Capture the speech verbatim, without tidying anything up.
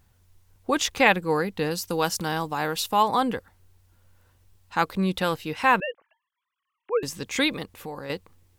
Which category does the West Nile virus fall under? How can you tell if you have it? What is the treatment for it?